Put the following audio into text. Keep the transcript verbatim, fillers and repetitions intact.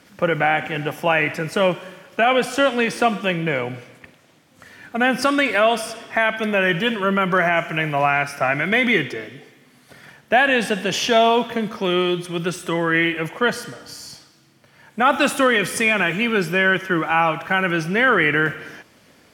put it back into flight. And so that was certainly something new. And then something else happened that I didn't remember happening the last time, and maybe it did. That is that the show concludes with the story of Christmas. Not the story of Santa. He was there throughout, kind of as narrator.